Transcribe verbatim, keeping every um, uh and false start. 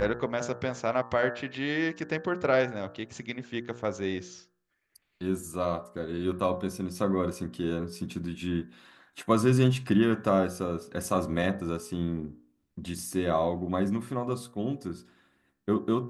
Aí ele começa a pensar na parte de que tem por trás, né? O que que significa fazer isso? Exato, cara. E eu tava pensando nisso agora, assim, que é no sentido de, tipo, às vezes a gente cria, tá, essas, essas metas, assim, de ser algo, mas no final das contas, eu, eu